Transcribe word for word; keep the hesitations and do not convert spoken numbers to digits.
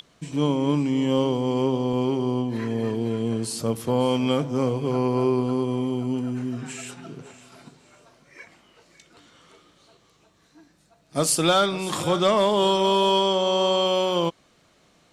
دنیا صفا نداشت. اصلا خدا